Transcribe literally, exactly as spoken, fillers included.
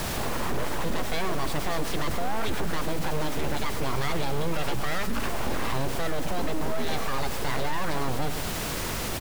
Tout à fait, on va chercher un petit bateau, il faut qu'on roule comme dans une regatte normale, il y a une ligne de départ, on fait le tour de boule par l'extérieur et on roule